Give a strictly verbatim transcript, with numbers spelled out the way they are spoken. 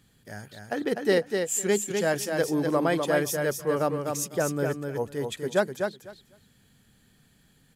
Yani elbette, elbette süreç, süreç içerisinde, içerisinde uygulama içerisinde, içerisinde programın eksik yanları ortaya çıkacak.